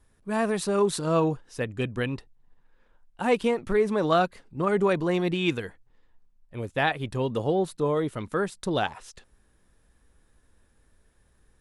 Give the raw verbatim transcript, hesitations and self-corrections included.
"Rather so-so," said Gudbrand. "I can't praise my luck, nor do I blame it either." And with that he told the whole story from first to last.